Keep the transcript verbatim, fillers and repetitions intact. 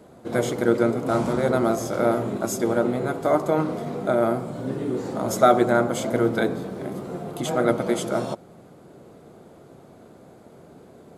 Sikerült döntött tánccal érnem, ez, ezt jó eredménynek tartom. A szláv védelemben sikerült egy, egy kis meglepetést